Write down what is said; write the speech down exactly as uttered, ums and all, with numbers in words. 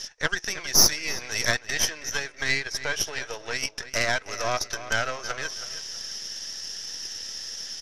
Everything you see in the additions they've made, especially the late ad with Austin Meadows, I mean, it's